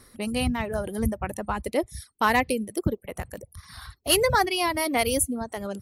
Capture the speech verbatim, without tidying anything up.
வெங்கையா நாயுடு அவர்கள் இந்த படத்தை பார்த்துட்டு பாராட்டி இருந்தது குறிப்பிடத்தக்கது. இந்த மாதிரியான நிறைய சினிமா தகவல்